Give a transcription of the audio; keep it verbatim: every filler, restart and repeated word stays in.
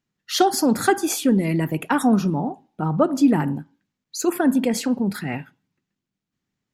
Chanson traditionnelle avec arrangement par Bob Dylan, sauf indication contraire.